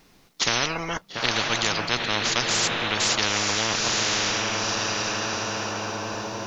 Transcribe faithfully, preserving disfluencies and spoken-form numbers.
Calme, elle regardait en face le ciel noir.